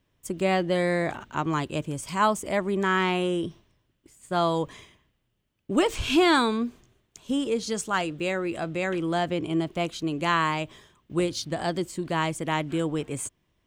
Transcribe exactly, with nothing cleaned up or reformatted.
together. I'm like at his house every night. So with him, he is just like very a very loving and affectionate guy, which the other two guys that I deal with is